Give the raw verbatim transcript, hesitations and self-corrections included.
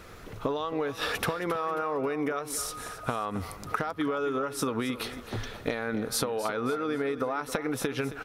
along with twenty mile an hour wind gusts, um, crappy weather the rest of the week, and so I literally made the last second decision.